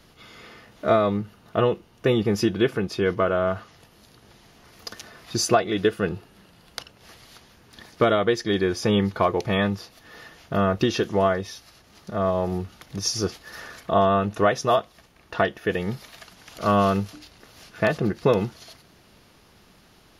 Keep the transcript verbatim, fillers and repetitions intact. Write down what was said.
Um, I don't think you can see the difference here, but uh, just slightly different. But uh, basically they're the same cargo pants. Uh, T-shirt wise, um, this is a on thrice knot tight fitting on Phantom de Plume.